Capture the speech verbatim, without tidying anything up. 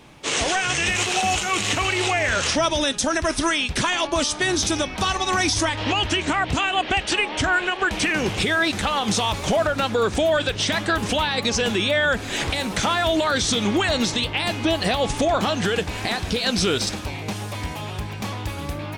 Around and into the wall goes Cody Ware. Trouble in turn number three. Kyle Busch spins to the bottom of the racetrack. Multi-car pileup exiting turn number two. Here he comes off quarter number four. The checkered flag is in the air, and Kyle Larson wins the Advent Health four hundred at Kansas.